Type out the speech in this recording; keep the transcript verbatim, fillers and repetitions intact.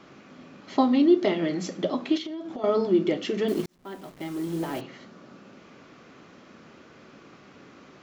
For many parents, the occasional quarrel with their children is part of family life.